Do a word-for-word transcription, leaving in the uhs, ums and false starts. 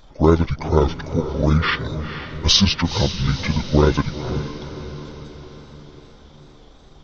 Gravity Craft Corporation, a sister company to the Gravity Group.